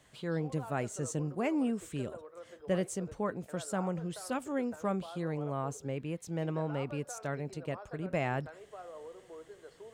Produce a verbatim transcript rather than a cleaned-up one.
hearing devices, and when you feel that it's important for someone who's suffering from hearing loss, maybe it's minimal, maybe it's starting to get pretty bad,